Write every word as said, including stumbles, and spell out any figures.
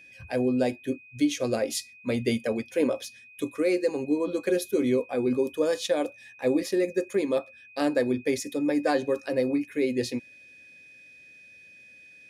I would like to visualize my data with tree maps. To create them on Google Looker Studio, I will go to a chart, I will select the tree map, and I will paste it on my dashboard, and I will create this.